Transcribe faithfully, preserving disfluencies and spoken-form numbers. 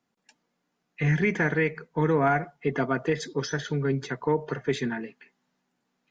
Herritarrek oro har, eta batez osasungintzako profesionalek.